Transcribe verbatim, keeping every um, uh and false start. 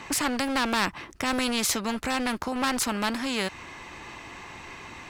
सानदों नामा गामिनि सुबुंफ्रा नोंखौ मान सनमान होयो?